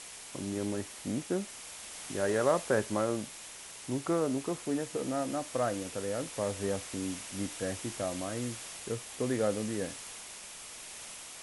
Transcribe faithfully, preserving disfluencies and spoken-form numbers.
a minha mãe fica, e aí ela aperta, mas eu nunca, nunca fui nessa, na, na praia, tá ligado? Pra ver assim de perto e tal, mas eu tô ligado onde é.